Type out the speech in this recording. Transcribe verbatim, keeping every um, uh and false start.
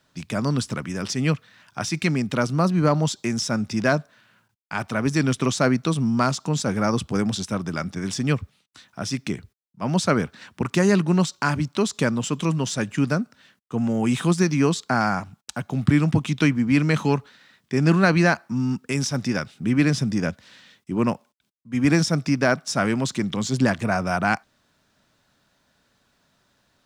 dedicando nuestra vida al Señor. Así que mientras más vivamos en santidad a través de nuestros hábitos, más consagrados podemos estar delante del Señor. Así que vamos a ver, porque hay algunos hábitos que a nosotros nos ayudan como hijos de Dios a, a cumplir un poquito y vivir mejor, tener una vida en santidad, vivir en santidad. Y bueno, vivir en santidad sabemos que entonces le agradará